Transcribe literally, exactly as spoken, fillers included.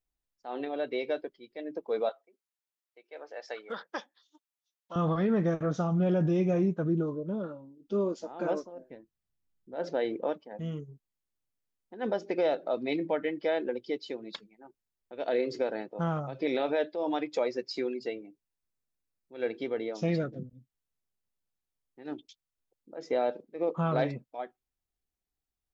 सामने वाला देगा तो ठीक है, नहीं तो कोई बात नहीं। ठीक है, बस ऐसा ही है। हाँ वही मैं कह रहा हूँ, सामने वाला देगा ही तभी लोगे ना, वो तो हाँ सबका बस, और होता है। क्या है। बस भाई, और क्या है। हम्म। है ना, बस देखो यार, मेन इंपॉर्टेंट क्या है, लड़की अच्छी होनी चाहिए ना। अगर अरेंज कर रहे हैं तो। हाँ बाकी लव है तो हमारी चॉइस अच्छी होनी चाहिए। वो लड़की बढ़िया होनी सही बात है चाहिए। भाई। है ना। बस यार देखो, हाँ लाइफ भाई। पार्ट